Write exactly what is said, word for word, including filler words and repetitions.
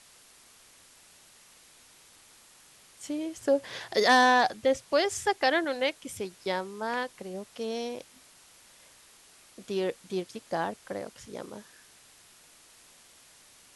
Sí, eso. Ah, después sacaron una que se llama, creo que Dir- Dirty Car, creo que se llama.